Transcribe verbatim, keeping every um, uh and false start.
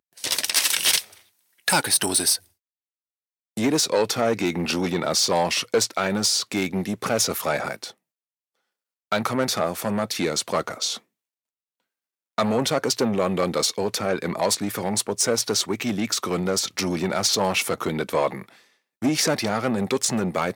Tagesdosis. Jedes Urteil gegen Julian Assange ist eines gegen die Pressefreiheit. Ein Kommentar von Matthias Bröckers. Am Montag ist in London das Urteil im Auslieferungsprozess des WikiLeaks-Gründers Julian Assange verkündet worden. Wie ich seit Jahren in Dutzenden Beiträgen